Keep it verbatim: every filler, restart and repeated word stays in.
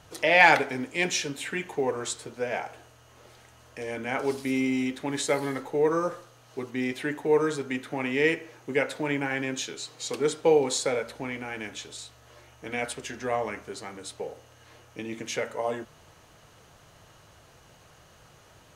add an inch and three quarters to that. And that would be twenty-seven and a quarter, would be three quarters, it'd be twenty-eight. We got twenty-nine inches. So this bow is set at twenty-nine inches. And that's what your draw length is on this bow. And you can check all your